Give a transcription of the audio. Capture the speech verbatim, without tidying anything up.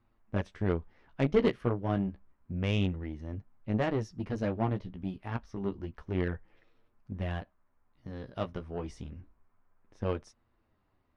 That's true. I did it for one main reason, and that is because I wanted it to be absolutely clear that uh, of the voicing. So it's